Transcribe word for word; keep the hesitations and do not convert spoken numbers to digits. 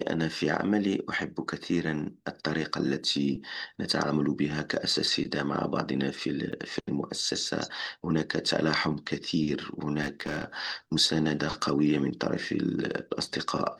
أنا في عملي أحب كثيرا الطريقة التي نتعامل بها كأساتذة مع بعضنا في ال- في المؤسسة. هناك تلاحم كثير، هناك مساندة قوية من طرف ال- الأصدقاء